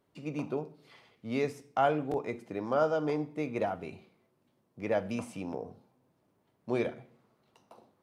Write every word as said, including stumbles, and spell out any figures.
chiquitito y es algo extremadamente grave, gravísimo, muy grave.